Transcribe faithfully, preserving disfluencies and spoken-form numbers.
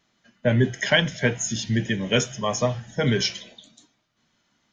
Damit kein Fett sich mit dem Restwasser vermischt.